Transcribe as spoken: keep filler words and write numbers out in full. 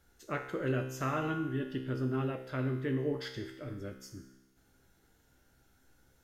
aktueller Zahlen wird die Personalabteilung den Rotstift ansetzen.